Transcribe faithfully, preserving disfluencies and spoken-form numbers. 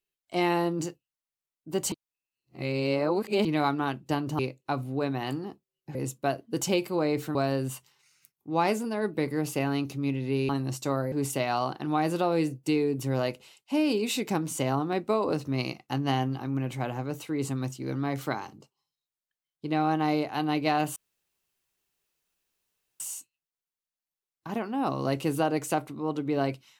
And the, t- you know, I'm not done talking of women, but the takeaway from was, why isn't there a bigger sailing community in the story who sail? And why is it always dudes who are like, hey, you should come sail on my boat with me. And then I'm going to try to have a threesome with you and my friend. You know, and I, and I guess, I don't know, like, is that acceptable to be like,